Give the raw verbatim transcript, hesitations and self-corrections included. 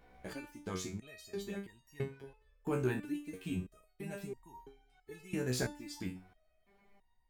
ejércitos ingleses de aquel tiempo, cuando Enrique quinto, en Azincourt, el día de San Crispín,